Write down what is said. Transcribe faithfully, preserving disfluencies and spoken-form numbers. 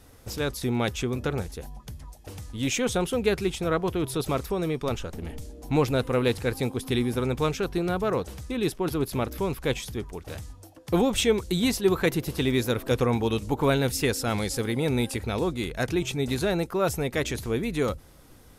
трансляции матчей в интернете. Еще Samsung отлично работают со смартфонами и планшетами. Можно отправлять картинку с телевизора на планшет и наоборот, или использовать смартфон в качестве пульта. В общем, если вы хотите телевизор, в котором будут буквально все самые современные технологии, отличный дизайн и классное качество видео,